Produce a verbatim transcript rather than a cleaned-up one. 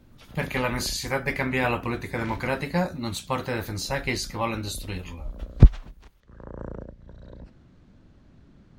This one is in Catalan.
Perquè la necessitat de canviar la política democràtica no ens porta a defensar aquells que volen destruir-la.